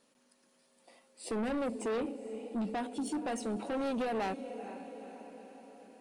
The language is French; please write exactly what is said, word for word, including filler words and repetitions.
Ce même été, il participe à son premier gala.